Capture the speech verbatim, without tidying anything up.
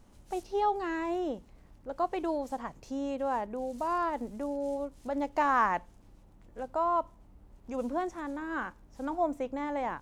ไปเที่ยวไงแล้วก็ไปดูสถานที่ด้วยดูบ้านดูบรรยากาศแล้วก็อยู่เป็นเพื่อนฉันน่ะฉันต้องโฮมซิกแน่เลยอ่ะ